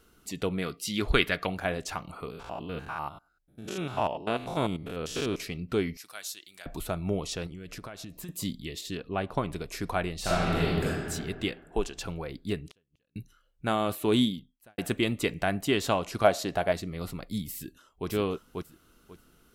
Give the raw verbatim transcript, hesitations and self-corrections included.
一直都没有机会在公开的场合讨论它。正好 Litecoin 的社群对于区块市应该不算陌生，因为区块市自己也是 Litecoin 这个区块链上面的一个节点，或者称为验证人。那所以在这边简单介绍区块市大概是没有什么意思，我就我我